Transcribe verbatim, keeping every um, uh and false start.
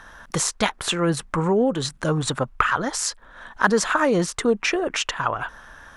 The steps are as broad as those of a palace, and as high as to a church tower.